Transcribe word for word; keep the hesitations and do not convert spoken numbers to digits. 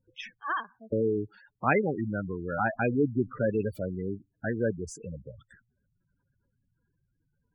Ah. So I don't remember where. I, I would give credit if I knew. I read this in a book.